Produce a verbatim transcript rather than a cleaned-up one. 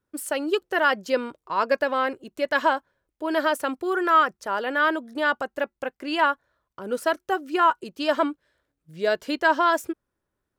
संयुक्तराज्यम् आगतवान् इत्यतः पुनः सम्पूर्णा चालनानुज्ञापत्रप्रक्रिया अनुसर्तव्या इति अहं व्यथितः अस्मि।